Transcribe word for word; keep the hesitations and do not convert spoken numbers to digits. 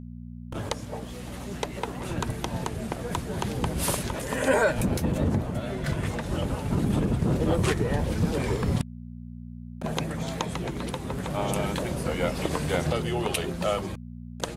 Uh, I think so, yeah. Yeah, no, the oily. Um,